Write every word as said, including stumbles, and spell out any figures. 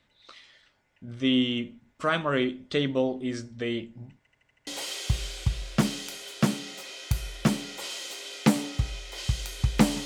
The primary table is the